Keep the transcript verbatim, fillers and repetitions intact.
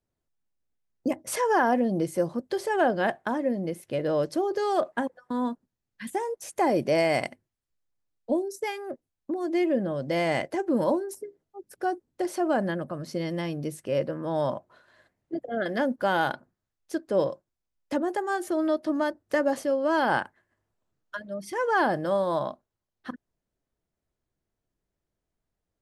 いや、シャワーあるんですよ。ホットシャワーがあるんですけど、ちょうど、あの、火山地帯で温泉も出るので、多分温泉を使ったシャワーなのかもしれないんですけれども、ただなんか、ちょっと、たまたまその泊まった場所は、あの、シャワーの、は